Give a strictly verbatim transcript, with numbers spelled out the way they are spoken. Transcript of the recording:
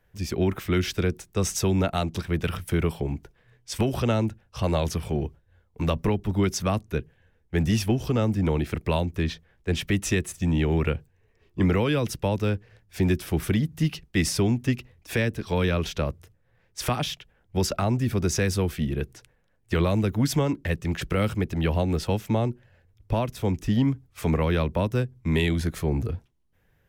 ins Ohr geflüstert, dass die Sonne endlich wieder vorkommt. Das Wochenende kann also kommen. Und apropos gutes Wetter, wenn dein Wochenende noch nicht verplant ist, dann spitze jetzt deine Ohren. Im Royal zu Baden findet von Freitag bis Sonntag die Fête Royale statt. Das Fest, das das Ende der Saison feiert. Jolanda Guzman hat im Gespräch mit dem Johannes Hoffmann, Part vom Team vom Royal Baden, mehr herausgefunden.